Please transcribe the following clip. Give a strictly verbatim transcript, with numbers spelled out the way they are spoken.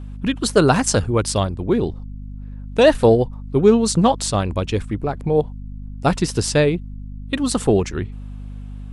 but it was the latter who had signed the will. Therefore, the will was not signed by Geoffrey Blackmore. That is to say, it was a forgery.